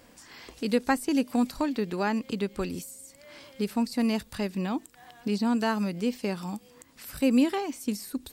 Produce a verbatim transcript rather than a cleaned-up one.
et de passer les contrôles de douane et de police. Les fonctionnaires prévenants, les gendarmes déférents, frémiraient s'ils soupçonnaient